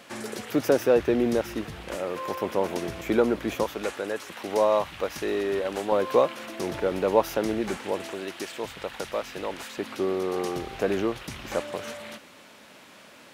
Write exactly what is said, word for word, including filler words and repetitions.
Toute sincérité, mille merci euh, pour ton temps aujourd'hui. Je suis l'homme le plus chanceux de la planète de pouvoir passer un moment avec toi. Donc euh, d'avoir cinq minutes, de pouvoir te poser des questions sur ta prépa, c'est énorme. Je sais que tu as les jeux qui s'approchent.